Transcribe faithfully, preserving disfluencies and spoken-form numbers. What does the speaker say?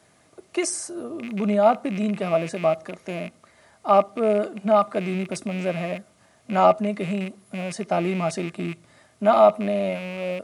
किस बुनियाद पे दीन के हवाले से बात करते हैं आप? ना आपका दीनी पस मंज़र है, ना आपने कहीं से तालीम हासिल की, ना आपने